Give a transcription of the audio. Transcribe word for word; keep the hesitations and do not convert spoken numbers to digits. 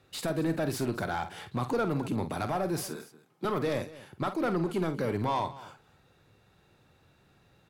下で寝たりするから、枕の向きもバラバラです。なので、枕の向きなんかよりも、